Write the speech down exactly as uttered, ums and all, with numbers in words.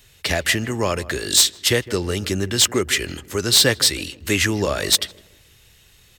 Captioned eroticas. Check the link in the description for the sexy, visualized,